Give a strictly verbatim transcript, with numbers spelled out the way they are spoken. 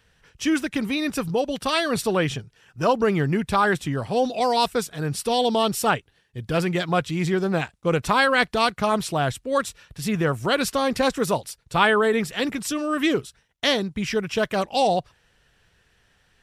Choose the convenience of mobile tire installation. They'll bring your new tires to your home or office and install them on site. It doesn't get much easier than that. Go to Tire Rack dot com slash sports to see their Vredestein test results, tire ratings, and consumer reviews. And be sure to check out all